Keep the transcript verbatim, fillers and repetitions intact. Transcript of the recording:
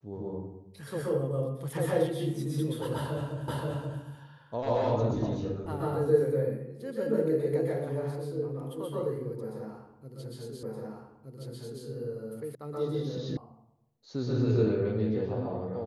我这个我不太记清楚了。哦，能记清楚啊，对对对，日本的给人感觉还是蛮不错的一个国家，那个城市国家，那个城市是非当地人是是是是，人民也好好，